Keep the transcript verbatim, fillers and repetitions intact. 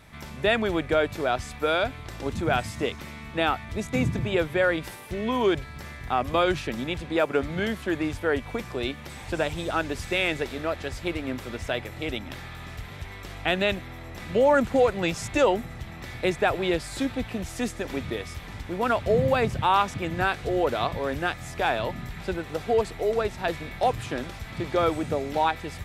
Then we would go to our spur or to our stick. Now, this needs to be a very fluid uh, motion. You need to be able to move through these very quickly so that he understands that you're not just hitting him for the sake of hitting him. And then, more importantly still, is that we are super consistent with this. We want to always ask in that order or in that scale so that the horse always has the option to go with the lightest